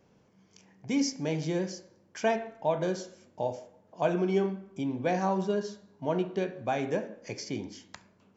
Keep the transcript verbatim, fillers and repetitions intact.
these measures track orders of aluminium in warehouses monitored by the exchange